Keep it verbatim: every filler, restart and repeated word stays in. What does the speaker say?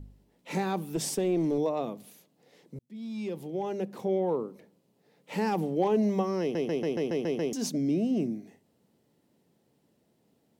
Have the same love. Be of one accord. Have one mind. What does this mean?